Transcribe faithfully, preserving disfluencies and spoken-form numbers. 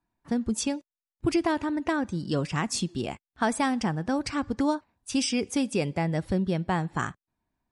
分不清，不知道它们到底有啥区别，好像长得都差不多。其实最简单的分辨办法